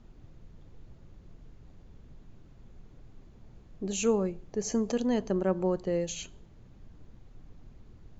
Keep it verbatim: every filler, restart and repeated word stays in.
джой ты с интернетом работаешь